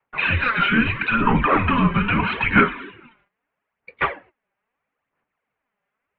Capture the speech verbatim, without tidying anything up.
Kriegsflüchtlinge und andere Bedürftige.